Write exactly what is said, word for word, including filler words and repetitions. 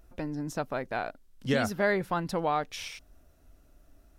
and stuff like that. Yeah. He's very fun to watch.